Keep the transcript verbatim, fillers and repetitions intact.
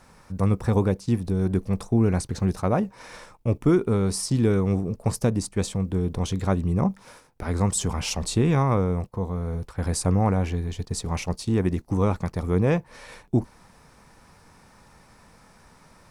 dans nos prérogatives de, de contrôle de l'inspection du travail, on peut, euh, si le, on, on constate des situations de danger grave imminent, par exemple sur un chantier, hein, euh, encore euh, très récemment, là j'ai, j'étais sur un chantier, il y avait des couvreurs qui intervenaient, ou